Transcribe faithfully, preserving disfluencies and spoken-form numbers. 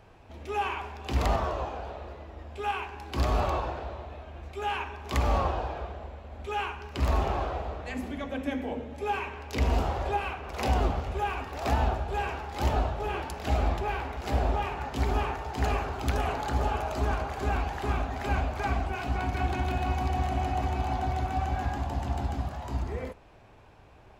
Clap! Clap! Clap! Clap! Let's pick up the tempo. Clap! Clap! Clap! Clap! Clap! Clap! Clap! Clap! Clap! Clap! Clap! Clap! Clap! Clap! Clap! Clap! Clap! Clap! Clap!